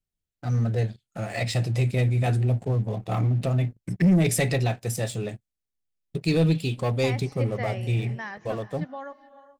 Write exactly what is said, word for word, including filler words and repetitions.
আমাদের আ একসাথে থেকে আরকি কাজগুলো করব। তো আমি তো অনেক এক্সাইটেড লাগতেছে আসলে। তো কিভাবে কি কবে হ্যাঁ, ঠিক হলো বা সেটাই। কি না বলো তো? সবচেয়ে বড়